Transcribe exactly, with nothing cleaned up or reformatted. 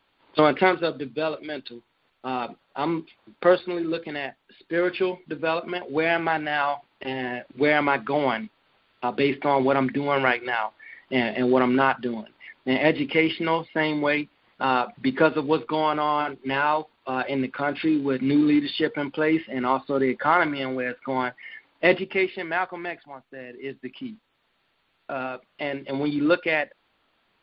So in terms of developmental, uh, I'm personally looking at spiritual development. Where am I now and where am I going uh, based on what I'm doing right now and, and what I'm not doing. And educational, same way, uh, because of what's going on now uh, in the country with new leadership in place and also the economy and where it's going. Education, Malcolm X once said, is the key. Uh, and, and when you look at